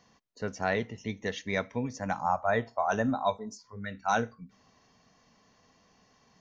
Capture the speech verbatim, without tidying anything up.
Zurzeit liegt der Schwerpunkt seiner Arbeit vor allem auf Instrumentalkomposition.